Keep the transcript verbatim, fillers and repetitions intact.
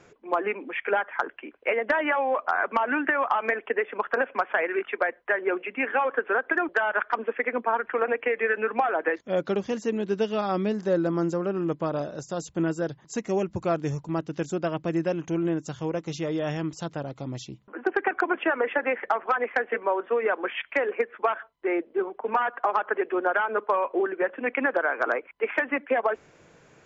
مالي مشکلات حل کړي. یعنی دا یو معلول دی او عامل کې د مختلف مسایل وی چې باید یو جدي غو ته ضرورت لري. دا رقم زه فکر کوم په هر ټولنه کې ډیر نورمال دی. کډو خیل سم نو دغه عامل د لمنځوړلو لپاره اساس په نظر څه کول پکار دی حکومت ترڅو دغه پدیده ټولنې څخه ورکه شي یا هم سطح راکم شي؟ زه فکر کوم چې همیشه د افغان ښځې موضوع یا مشکل هیڅ وخت د حکومت او حتی د ډونرانو په اولویتونو کې نه درغلی. د ښځې پیاوړتیا